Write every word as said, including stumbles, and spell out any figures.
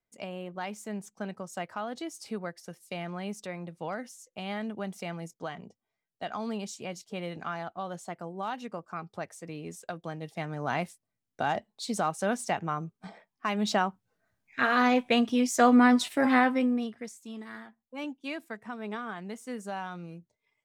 a licensed clinical psychologist who works with families during divorce and when families blend. Not only is she educated in all the psychological complexities of blended family life, but she's also a stepmom. Hi, Michelle. Hi, thank you so much for having me, Christina. Thank you for coming on. This is um,